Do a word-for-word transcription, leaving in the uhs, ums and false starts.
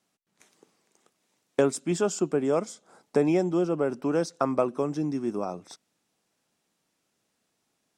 Els pisos superiors tenien dues obertures amb balcons individuals.